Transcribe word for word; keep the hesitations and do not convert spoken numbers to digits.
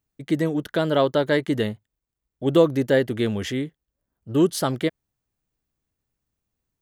कितें उदकांत रावता काय कितें? उदोक दिताय तुगे म्हशी? दूद सामकें